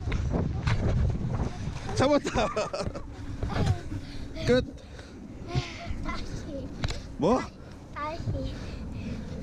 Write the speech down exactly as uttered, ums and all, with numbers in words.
잡았다. 끝. 뭐? 다시.